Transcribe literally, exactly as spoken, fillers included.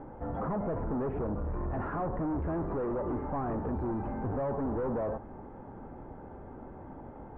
complex conditions, and how can we translate what we find into developing robots